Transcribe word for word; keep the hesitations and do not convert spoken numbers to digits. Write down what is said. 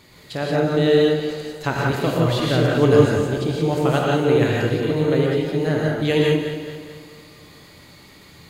چرند تعریف آرشیو از دو نظر، یکی که ما فقط داریم نگهداری کنیم و یکی که نه بیاییم